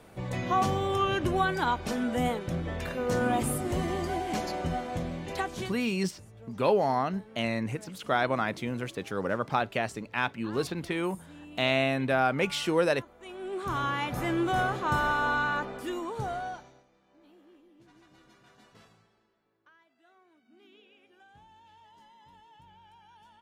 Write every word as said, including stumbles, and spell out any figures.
Hold one up and then caress it. Touch it. Please go on and hit subscribe on iTunes or Stitcher or whatever podcasting app you listen to, and uh, make sure that if hides in the heart to hurt me. I don't need love.